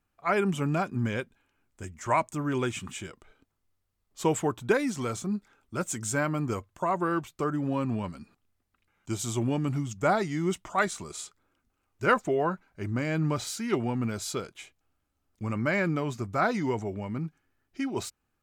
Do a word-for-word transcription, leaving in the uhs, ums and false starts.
items are not met, they drop the relationship. So for today's lesson, let's examine the Proverbs thirty-one woman. This is a woman whose value is priceless. Therefore, a man must see a woman as such. When a man knows the value of a woman, he will